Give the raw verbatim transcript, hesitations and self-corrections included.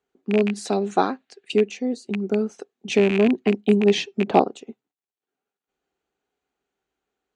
Monsalvat features in both German and English mythology.